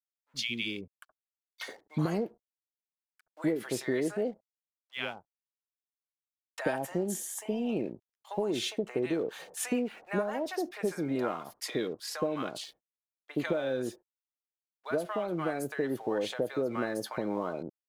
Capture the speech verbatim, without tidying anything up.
G D. What? Wait, Wait for, for seriously? seriously? Yeah. That's, That's insane. insane. Holy shit, they do. See, now that just pisses me off, too, so much. Because West Brom's minus thirty-four, Sheffield's minus twenty-one.